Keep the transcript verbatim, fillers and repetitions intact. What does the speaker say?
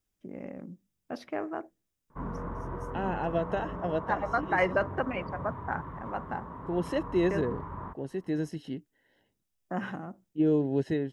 que é, acho que é Avatar, não sei se é esse nome. Ah, Avatar? Ah, Avatar, sim, Avatar, assisti. exatamente, Avatar, é Avatar. Com certeza, Eu, com certeza assisti. aham. E eu, você